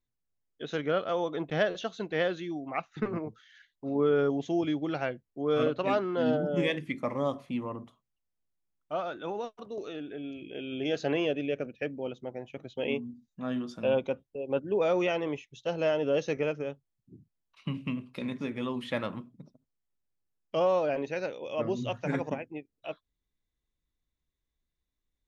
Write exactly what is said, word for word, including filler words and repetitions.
ياسر جلال او انتهاء شخص انتهازي ومعفن ووصولي وكل حاجه، آه، وطبعا الموجي يعني في كراك فيه برضه. اه اللي هو برضه ال- ال- اللي هي ثانيه دي اللي هي كانت بتحبه، ولا اسمها كان مش فاكر اسمها ايه. مم. ايوه آه ثانية. كانت مدلوقه قوي يعني، مش مستاهله يعني، ده ياسر جلال في ده. كان ياسر جلال وشنب. اه يعني ساعتها ابص اكتر حاجه فرحتني.